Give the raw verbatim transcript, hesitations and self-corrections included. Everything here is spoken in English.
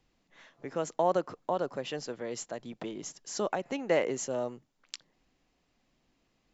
because all the all the questions were very study based. So I think that is um